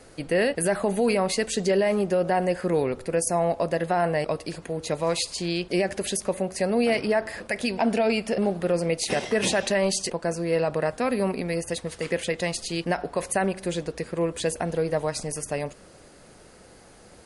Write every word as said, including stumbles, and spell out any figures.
zachowują się przydzieleni do danych ról, które są oderwane od ich płciowości, jak to wszystko funkcjonuje i jak taki android mógłby rozumieć świat. Pierwsza część pokazuje laboratorium i my jesteśmy w tej pierwszej części naukowcami, którzy do tych ról przez androida właśnie zostają